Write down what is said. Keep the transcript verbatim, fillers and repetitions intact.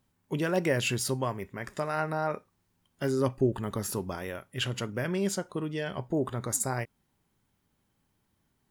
ugye a legelső szoba, amit megtalálnál, ez az a póknak a szobája. És ha csak bemész, akkor ugye a póknak a száj